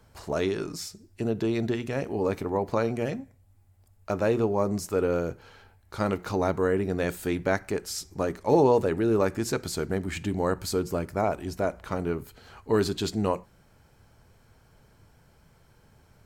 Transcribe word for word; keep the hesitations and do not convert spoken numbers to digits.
players in a D and D game, or like in a role-playing game? Are they the ones that are kind of collaborating and their feedback gets like, oh, well, they really like this episode, maybe we should do more episodes like that? Is that kind of, or is it just not?